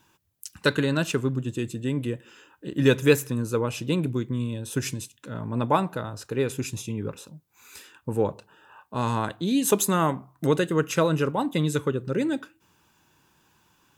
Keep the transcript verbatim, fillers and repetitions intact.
Так или иначе, вы будете эти деньги, или ответственность за ваши деньги будет не сущность Монобанка, а скорее сущность Universal. Вот. И, собственно, вот эти вот челленджер банки, они заходят на рынок,